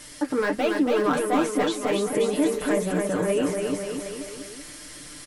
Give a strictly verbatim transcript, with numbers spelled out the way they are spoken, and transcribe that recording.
I beg you will not say such things in his presence, at least.